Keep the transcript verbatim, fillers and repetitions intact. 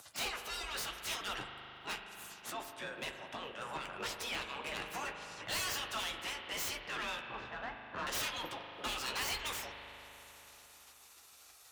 Il faut me sortir de là. Ouais. Sauf que, mécontent de voir le marquis haranguer la foule, les autorités décident de le transférer chez Monton, dans un asile de fous.